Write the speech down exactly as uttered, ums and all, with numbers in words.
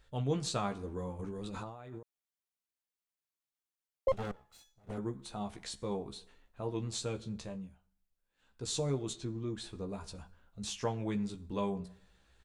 On one side of the road rose a high oaks, their roots half exposed, held uncertain tenure. The soil was too loose for the latter, and strong winds had blown.